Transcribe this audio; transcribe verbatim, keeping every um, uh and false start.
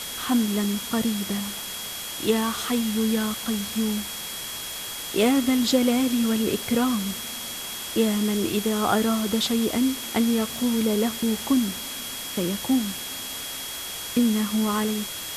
حملا قريبا يا حي يا قيوم يا ذا الجلال والإكرام يا من إذا أراد شيئا أن يقول له كن فيكون إنه عليك